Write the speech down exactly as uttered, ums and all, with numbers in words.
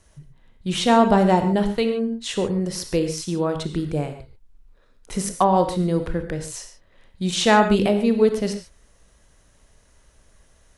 You shall by that nothing shorten the space you are to be dead. 'Tis all to no purpose. You shall be every whit as